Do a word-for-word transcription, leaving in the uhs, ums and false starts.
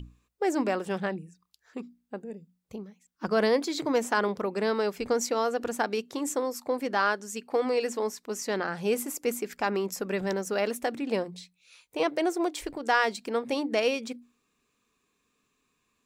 Mas um belo jornalismo. Adorei. Tem mais. Agora, antes de começar um programa, eu fico ansiosa para saber quem são os convidados e como eles vão se posicionar. Esse, especificamente, sobre a Venezuela, está brilhante. Tem apenas uma dificuldade, que não tem ideia de